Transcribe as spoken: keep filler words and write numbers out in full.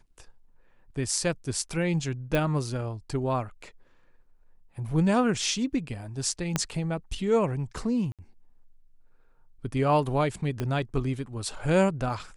they set the stranger damosel to work, and whenever she began, the stains came out pure and clean. But the old wife made the knight believe it was her dagh